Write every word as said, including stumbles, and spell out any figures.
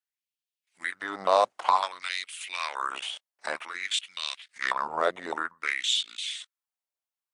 We do not pollinate flowers, at least not on a regular basis.